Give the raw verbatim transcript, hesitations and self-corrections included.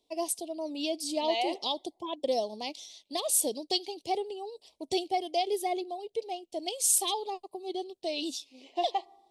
a gastronomia de alto, né? alto padrão, né? Nossa, não tem tempero nenhum. O tempero deles é limão e pimenta. Nem sal na comida não tem.